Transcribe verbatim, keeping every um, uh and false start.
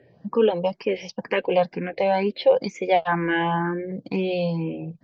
en Colombia que es espectacular, que no te había dicho, y se llama eh,